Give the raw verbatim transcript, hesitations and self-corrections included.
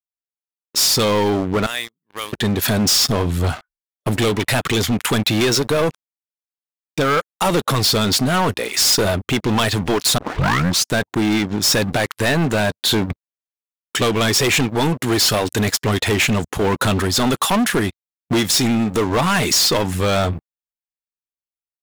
So when I wrote in defense of, uh, of global capitalism twenty years ago, there are other concerns nowadays. Uh, people might have bought some things that we said back then, that uh, globalization won't result in exploitation of poor countries. On the contrary, we've seen the rise of uh,